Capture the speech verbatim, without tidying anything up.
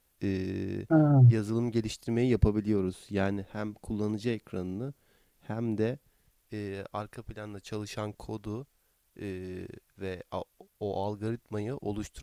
eee, Ha, yazılım geliştirmeyi yapabiliyoruz. Yani hem kullanıcı ekranını hem de eee, arka planda çalışan kodu eee, ve a- o algoritmayı oluştur